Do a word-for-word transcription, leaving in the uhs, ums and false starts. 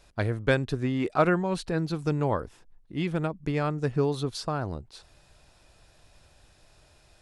I have been to the uttermost ends of the north, even up beyond the hills of silence.